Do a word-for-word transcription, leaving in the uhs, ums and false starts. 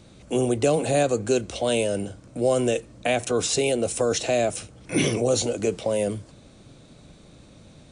when we don't have a good plan, one that after seeing the first half wasn't a good plan,